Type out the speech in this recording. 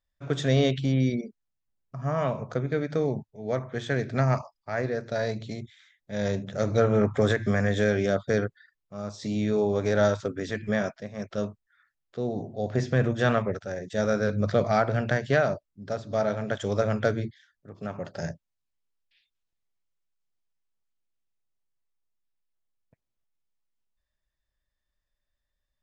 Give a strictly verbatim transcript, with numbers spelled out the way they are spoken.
कुछ नहीं है कि हाँ, कभी कभी तो वर्क प्रेशर इतना हाई रहता है कि अ, अगर प्रोजेक्ट मैनेजर या फिर सीईओ वगैरह सब विजिट में आते हैं तब तो ऑफिस में रुक जाना पड़ता है ज्यादा देर, मतलब आठ घंटा है क्या, दस बारह घंटा चौदह घंटा भी रुकना पड़ता है।